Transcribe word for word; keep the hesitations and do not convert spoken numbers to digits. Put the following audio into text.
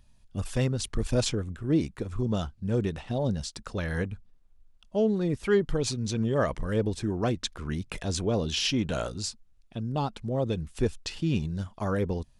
A famous professor of Greek, of whom a noted Hellenist declared, "Only three persons in Europe are able to write Greek as well as she does, and not more than fifteen are able